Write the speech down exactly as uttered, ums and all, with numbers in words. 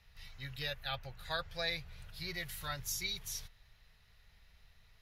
You get Apple CarPlay, heated front seats,